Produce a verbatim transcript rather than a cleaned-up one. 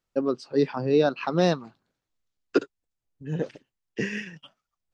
إجابة صحيحة هي الحمامة.